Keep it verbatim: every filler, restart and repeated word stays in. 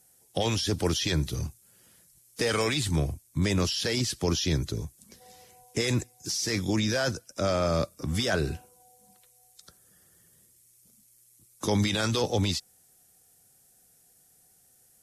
once por ciento. Terrorismo, menos seis por ciento. En seguridad uh, vial, combinando homicidios.